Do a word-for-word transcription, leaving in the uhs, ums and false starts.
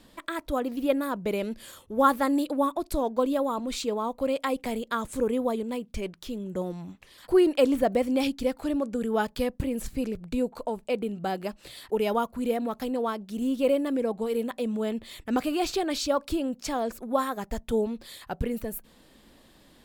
atwarithirie na mbere wathani wa utongoria wa muciĩ wao kuri aikari a bũrũri wa United Kingdom. Queen Elizabeth nĩ ahikire kuri muthuri wake Prince Philip Duke of Edinburgh uria wakuire mwaka-inĩ wa ngiri igĩrĩ na mĩrongo ĩrĩ na ĩmwe na makĩgĩa ciana ciao King Charles wa gatatũ. Princess